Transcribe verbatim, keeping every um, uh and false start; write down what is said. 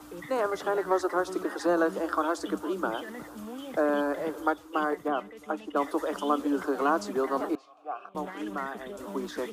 Nee, waarschijnlijk was het hartstikke gezellig en gewoon hartstikke prima. Uh, en, maar, maar ja, als je dan toch echt een langdurige relatie wil, dan is het ja, gewoon prima en een goede seks.